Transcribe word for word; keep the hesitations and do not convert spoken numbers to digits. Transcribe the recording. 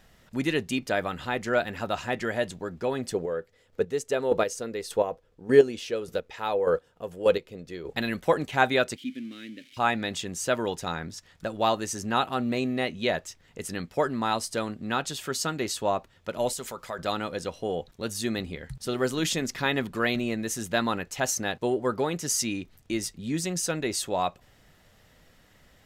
We did a deep dive on Hydra and how the Hydra heads were going to work, but this demo by SundaeSwap really shows the power of what it can do. And an important caveat to keep in mind that Pi mentioned several times, that while this is not on mainnet yet, it's an important milestone not just for SundaeSwap, but also for Cardano as a whole. Let's zoom in here. So the resolution is kind of grainy and this is them on a testnet, but what we're going to see is using SundaeSwap,